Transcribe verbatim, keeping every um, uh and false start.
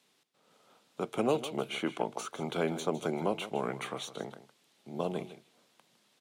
The penultimate shoebox contains something much more interesting: money.